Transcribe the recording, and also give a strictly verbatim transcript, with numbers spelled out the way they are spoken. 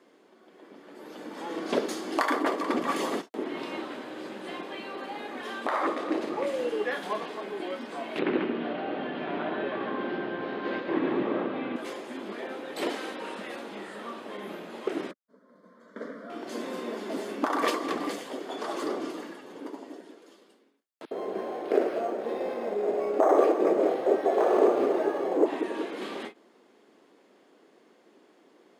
That motherfucker was